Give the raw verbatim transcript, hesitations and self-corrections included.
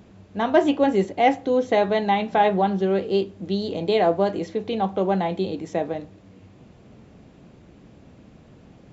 number sequence is S two seven nine five one zero eight V and date of birth is fifteen October nineteen eighty seven